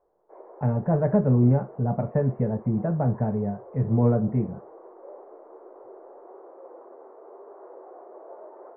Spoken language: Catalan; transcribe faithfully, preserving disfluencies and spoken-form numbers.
En el cas de Catalunya, la presència d'activitat bancària és molt antiga.